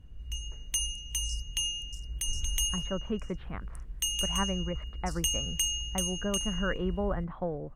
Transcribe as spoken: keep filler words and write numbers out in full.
I shall take the chance, but having risked everything, I will go to her able and whole.